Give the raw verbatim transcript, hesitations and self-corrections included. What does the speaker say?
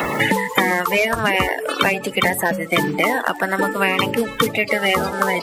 വേഗം വഴറ്റിക്കിടാൻ സാധ്യതയുണ്ട്. അപ്പം നമുക്ക് വേണമെങ്കിൽ ഉപ്പിട്ടിട്ട് വേഗം ഒന്ന്